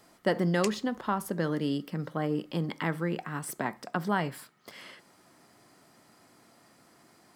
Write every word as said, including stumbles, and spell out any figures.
that the notion of possibility can play in every aspect of life.